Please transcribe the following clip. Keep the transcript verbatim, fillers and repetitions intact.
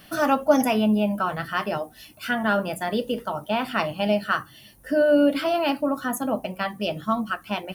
ค่ะ รบกวนใจเย็น ๆ ก่อนนะคะ เดี๋ยวทางเราเนี่ยจะรีบติดต่อแก้ไขให้เลยค่ะ คือถ้ายังไงคุณลูกค้าสะดวกเป็นการเปลี่ยนห้องพักแทนไหม